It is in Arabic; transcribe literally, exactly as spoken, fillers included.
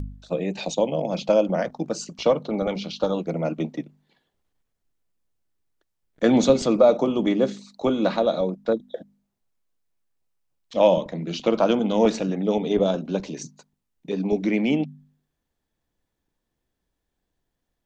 صيد حصانه وهشتغل معاكم، بس بشرط ان انا مش هشتغل غير مع البنت دي. المسلسل بقى كله بيلف كل حلقه والتانيه. اه كان بيشترط عليهم ان هو يسلم لهم ايه بقى، البلاك ليست، المجرمين.